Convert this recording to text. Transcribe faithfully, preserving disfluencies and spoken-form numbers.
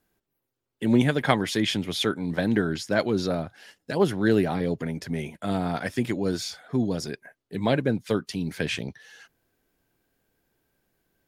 and when you have the conversations with certain vendors, that was uh, that was really eye opening to me. Uh, I think it was who was it? It might have been thirteen Fishing.